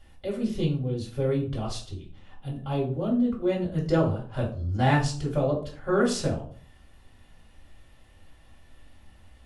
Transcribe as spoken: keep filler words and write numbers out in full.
Everything was very dusty, and I wondered when Adela had last developed herself.